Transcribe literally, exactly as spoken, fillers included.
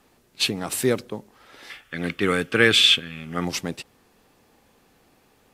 sin acierto. En el tiro de tres eh, no hemos metido.